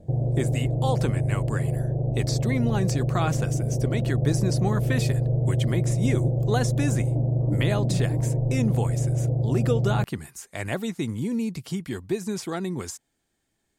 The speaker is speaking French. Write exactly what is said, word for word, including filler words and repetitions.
is the ultimate no-brainer. It streamlines your processes to make your business more efficient, which makes you less busy. Mail checks, invoices, legal documents, and everything you need to keep your business running with